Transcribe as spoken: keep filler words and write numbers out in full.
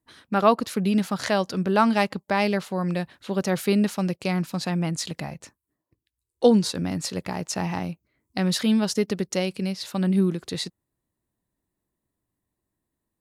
maar ook het verdienen van geld een belangrijke pijler vormde voor het hervinden van de kern van zijn menselijkheid. Onze menselijkheid, zei hij, en misschien was dit de betekenis van een huwelijk tussen